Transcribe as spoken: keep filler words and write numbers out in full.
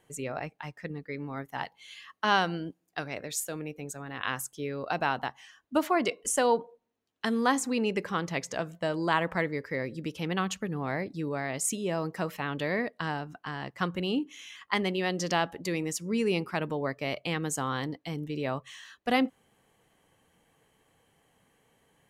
I, I couldn't agree more with that. Um, okay, there's so many things I want to ask you about that. Before I do, so unless we need the context of the latter part of your career, you became an entrepreneur, you were a C E O and co-founder of a company, and then you ended up doing this really incredible work at Amazon and video. But I'm